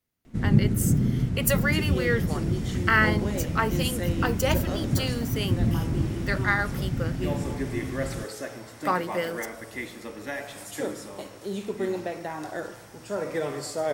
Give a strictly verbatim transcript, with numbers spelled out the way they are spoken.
And it's it's a really weird one. And I think I definitely do think there are people who also give the aggressor a second to think about the ramifications of his actions too. So you could bring him back down to earth. We'll try to get on his side.